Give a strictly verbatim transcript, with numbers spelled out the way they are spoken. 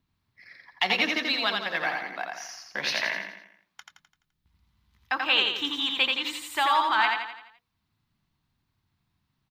I think it's going to be one for the record books, for sure. Okay, Kiki, thank you so much.